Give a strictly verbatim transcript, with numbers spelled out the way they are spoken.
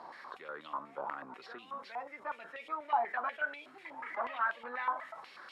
going on behind the scenes.